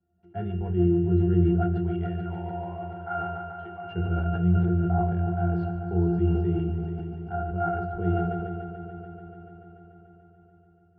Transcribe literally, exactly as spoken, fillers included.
anybody was really like tweeting or had too much of an inkling about it as four Z Z uh, put out his tweet.